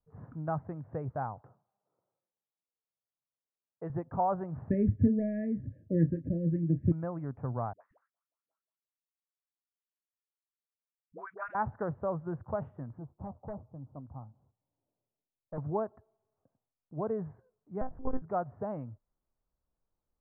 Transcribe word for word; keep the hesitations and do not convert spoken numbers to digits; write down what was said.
snuffing faith out? Is it causing faith to rise, or is it causing the familiar to rise? We've got to ask ourselves those questions. It's tough questions sometimes. Of what, what is, yes, what is God saying?